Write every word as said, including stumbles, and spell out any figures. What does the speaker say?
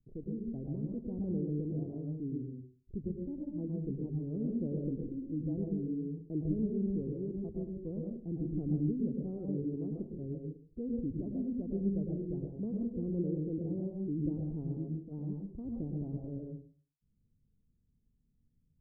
produced by Market Domination L L C. To discover how you can have your own show completely done for you and turn it into a real published book and become the authority in your marketplace, go to w w w dot market domination l l c dot com slash podcast offer.